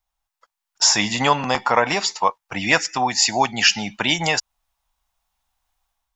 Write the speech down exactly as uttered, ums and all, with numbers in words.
Соединенное Королевство приветствует сегодняшние прения